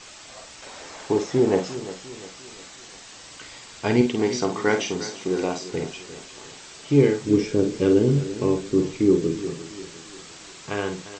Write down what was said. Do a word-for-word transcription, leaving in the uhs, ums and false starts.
We'll see you next. I need to make some corrections to the last page. Here we show ln of root three over zero. And